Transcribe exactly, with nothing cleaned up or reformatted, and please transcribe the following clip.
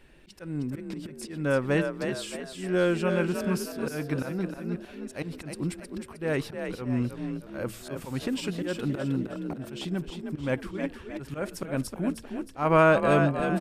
Dann wirklich jetzt hier in der Welt des Spielejournalismus äh, gelandet bin, ist eigentlich ganz unspektakulär. Ich habe ähm, äh, vor mich hin studiert und dann an verschiedenen Punkten gemerkt, hui, das läuft zwar ganz gut, aber ähm,